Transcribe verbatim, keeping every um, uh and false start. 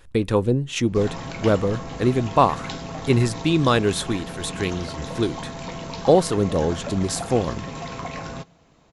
Beethoven, Schubert, Weber, and even Bach in his B minor suite for strings and flute also indulged in this form.